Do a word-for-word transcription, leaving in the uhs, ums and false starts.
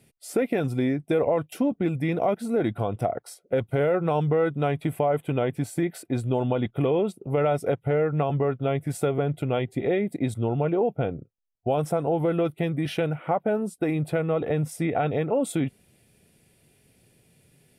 Secondly, there are two built-in auxiliary contacts. A pair numbered ninety-five to ninety-six is normally closed, whereas a pair numbered ninety-seven to ninety-eight is normally open. Once an overload condition happens, the internal N C and N O switch